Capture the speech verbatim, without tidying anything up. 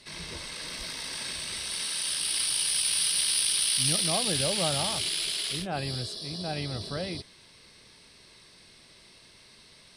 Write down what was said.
Normally they'll run off. He's not even. He's not even afraid.